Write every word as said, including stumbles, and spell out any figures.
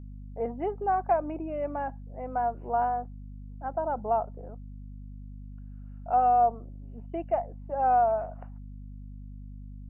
Is this knockout media in my in my line? I thought I blocked him. Um, Sika, uh,